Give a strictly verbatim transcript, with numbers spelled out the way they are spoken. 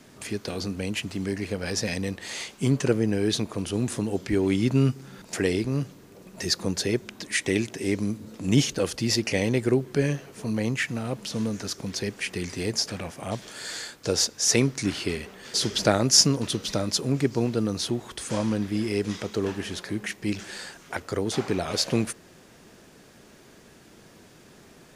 viertausend Menschen, die möglicherweise einen intravenösen Konsum von Opioiden pflegen. Das Konzept stellt eben nicht auf diese kleine Gruppe von Menschen ab, sondern das Konzept stellt jetzt darauf ab, dass sämtliche Substanzen und substanzungebundenen Suchtformen wie eben pathologisches Glücksspiel eine große Belastung